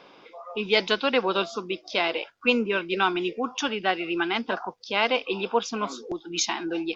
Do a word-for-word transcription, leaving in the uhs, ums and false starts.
Il viaggiatore vuotò il suo bicchiere, quindi ordinò ai menicuccio di dare il rimanente al cocchiere e gli porse uno scudo, dicendogli